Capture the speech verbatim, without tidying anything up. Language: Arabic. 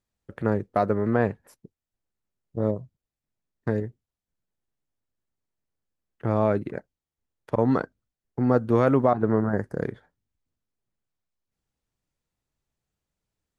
دارك نايت بعد ما مات. اه. ايوه. اه يعني. فهم هم ادوها له بعد ما مات، ايوه.